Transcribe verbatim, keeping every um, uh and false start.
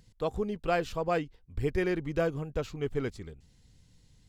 তখনই প্রায় সবাই ভেটেলের বিদায়ঘণ্টা শুনে ফেলেছিলেন